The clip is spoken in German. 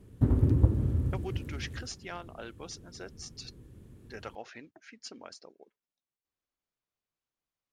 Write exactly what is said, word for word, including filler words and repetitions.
Er wurde durch Christian Albers ersetzt, der daraufhin Vizemeister wurde.